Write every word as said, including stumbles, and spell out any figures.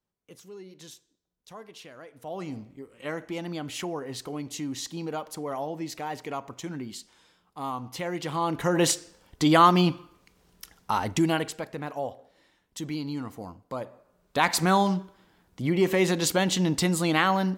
it's really just target share, right? Volume. Eric Bieniemy, I'm sure, is going to scheme it up to where all these guys get opportunities. Um, Terry, Jahan, Curtis, Dyami, I do not expect them at all to be in uniform. But Dax Milne, the U D F As I just mentioned, and Tinsley and Allen,